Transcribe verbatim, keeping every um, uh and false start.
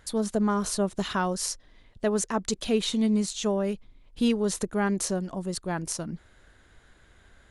was the master of the house. There was abdication in his joy. He was the grandson of his grandson.